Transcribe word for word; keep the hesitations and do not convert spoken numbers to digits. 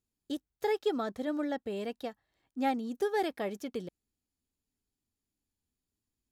ഇത്രയ്ക്ക് മധുരമുള്ള പേരക്ക ഞാൻ ഇതുവരെ കഴിച്ചിട്ടില്ല!